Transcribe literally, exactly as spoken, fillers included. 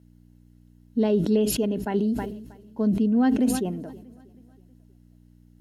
La Iglesia nepalí continúa creciendo.